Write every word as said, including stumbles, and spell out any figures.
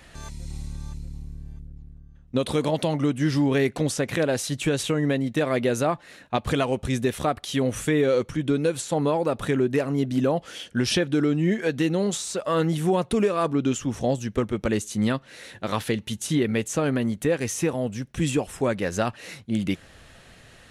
Notre grand angle du jour est consacré à la situation humanitaire à Gaza. Après la reprise des frappes qui ont fait plus de neuf cents morts d'après le dernier bilan, le chef de l'ONU dénonce un niveau intolérable de souffrance du peuple palestinien. Raphaël Pitti est médecin humanitaire et s'est rendu plusieurs fois à Gaza. Il déclare